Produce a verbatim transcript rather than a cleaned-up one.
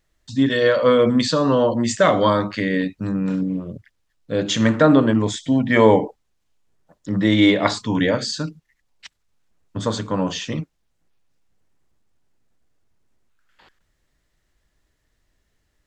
dire, eh, mi sono, mi stavo anche mh, eh, cimentando nello studio di Asturias, non so se conosci.